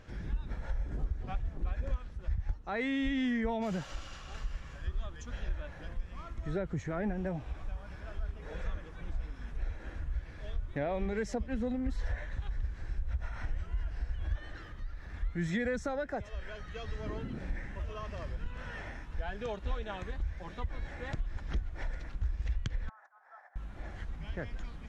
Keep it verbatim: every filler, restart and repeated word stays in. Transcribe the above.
Ben, ben de var mısın? Ay olmadı. Çok iyi ben. Güzel koşuyor, aynen devam. Ya onları hesaplıyoruz oğlum biz. Rüzgarı hesaba kat. Biraz güzel duvar oldu. Topu daha da abi. Geldi orta oyna abi. Orta pozisyonda. Gel.